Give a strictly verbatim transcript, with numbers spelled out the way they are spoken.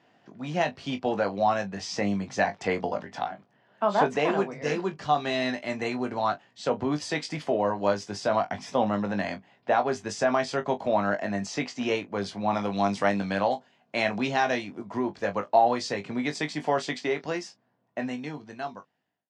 we had people that wanted the same exact table every time. Oh, that's so they would weird. They would come in and they would want. So booth sixty-four was the semi. I still remember the name. That was the semicircle corner, and then sixty-eight was one of the ones right in the middle. And we had a group that would always say, "Can we get sixty-four, sixty-eight, please?" And they knew the number.